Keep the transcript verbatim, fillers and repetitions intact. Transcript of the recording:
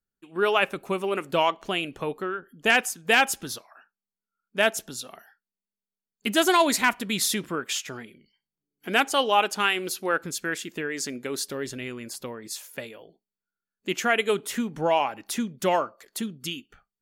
real life equivalent of dog playing poker. That's that's bizarre. That's bizarre. It doesn't always have to be super extreme. And that's a lot of times where conspiracy theories and ghost stories and alien stories fail. They try to go too broad, too dark, too deep.